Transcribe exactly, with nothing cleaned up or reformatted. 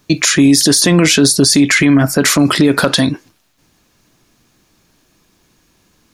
Seed trees distinguishes the seed tree method from clear cutting.